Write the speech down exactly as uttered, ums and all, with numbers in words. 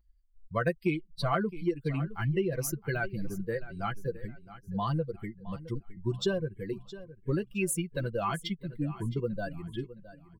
வடக்கே சாளுக்கியர்களின் அண்டை அரசுகளாக இருந்த லாட்டர்கள், மாலவர்கள் மற்றும் குர்ஜாரர்களை புலகேசி தனது ஆட்சிக்கு கீழ் கொண்டு வந்தார் என்று